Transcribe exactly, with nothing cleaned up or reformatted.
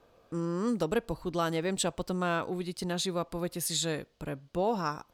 Mm, dobre pochudlá, neviem čo, a potom ma uvidíte naživo a poviete si, že pre Boha,